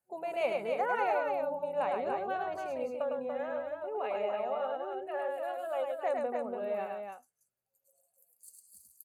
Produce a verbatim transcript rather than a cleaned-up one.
กูไม่เด็ดไม่ได้กูมีหลายเรื่องมากในชีวิตตอนนี้ไม่ไหวแล้วอะเรื่องอะไรก็เต็มไปหมดเลยอะ